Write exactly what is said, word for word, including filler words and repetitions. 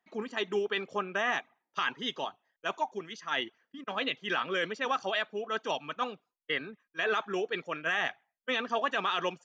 คุณวิชัยดูเป็นคนแรกผ่านพี่ก่อนแล้วก็คุณวิชัยพี่น้อยเนี่ยทีหลังเลยไม่ใช่ว่าเขาแอปพูฟแล้วจบมันต้องเห็นและรับรู้เป็นคนแรกไม่งั้นเขาก็จะมาอารมณ์